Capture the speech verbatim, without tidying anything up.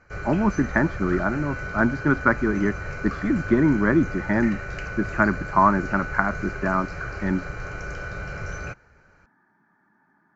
almost intentionally, I don't know, if, I'm just going to speculate here, that she is getting ready to hand this kind of baton and kind of pass this down. And